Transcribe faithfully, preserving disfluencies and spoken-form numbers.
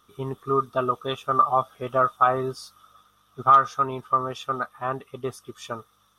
include the location of header files, version information, and a description.